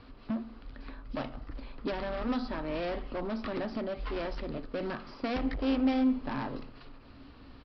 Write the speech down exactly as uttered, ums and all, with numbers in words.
Bueno, y ahora vamos a ver cómo están las energías en el tema sentimental.